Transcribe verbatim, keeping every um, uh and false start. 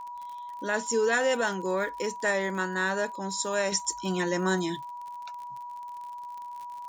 La ciudad de Bangor está hermanada con Soest en Alemania.